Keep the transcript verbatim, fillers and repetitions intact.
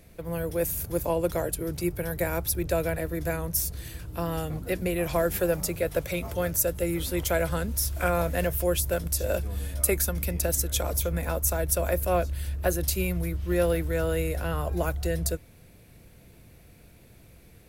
Similar with, with all the guards, we were deep in our gaps. We dug on every bounce. Um, it made it hard for them to get the paint points that they usually try to hunt, um, and it forced them to take some contested shots from the outside. So I thought as a team we really, really uh, locked into